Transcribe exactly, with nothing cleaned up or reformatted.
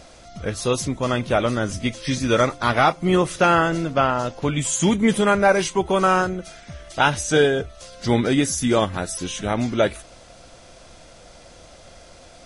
احساس میکنن که الان از یک چیزی دارن عقب میفتن و کلی سود میتونن درش بکنن. بحث جمعه سیاه هستش که همون بلک